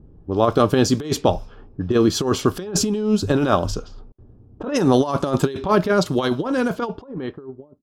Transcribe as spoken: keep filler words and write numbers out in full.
with Locked On Fantasy Baseball, your daily source for fantasy news and analysis. Today in the Locked On Today podcast, why one N F L playmaker wants